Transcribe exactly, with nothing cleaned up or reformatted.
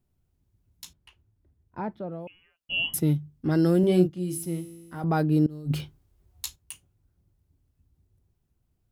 A chọrọ ise mana onye nke ise agbaghị n'oge.